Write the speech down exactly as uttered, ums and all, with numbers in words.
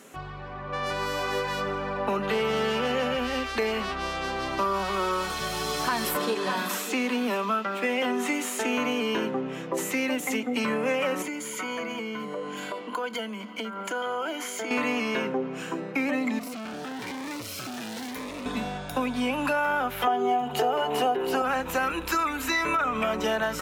Siri ya mapenzi, siri, siri siwezi, siri, ngoja ni itoe siri, ili ni ujinga fanya mtoto tu hata mtu mzima majana.